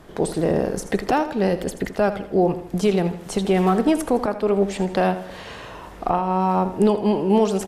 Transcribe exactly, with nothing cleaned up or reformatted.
после спектакля. Это спектакль о деле Сергея Магнитского, который, в общем-то, ну, можно